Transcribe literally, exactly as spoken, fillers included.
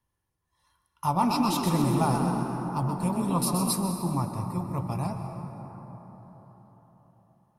Abans no es cremi l'all, aboqueu-hi la salsa de tomata que heu preparat